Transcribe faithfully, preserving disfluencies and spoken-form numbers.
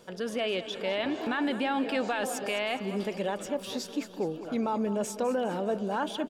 Bardzo z jajeczkiem. Mamy białą kiełbaskę. Integracja wszystkich kół. I mamy na stole nawet nasze